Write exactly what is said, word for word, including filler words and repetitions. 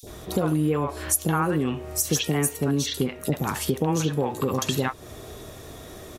ali je o stradanju sveštenstva Niške eparhije. Pomože Bog, oče đavolju.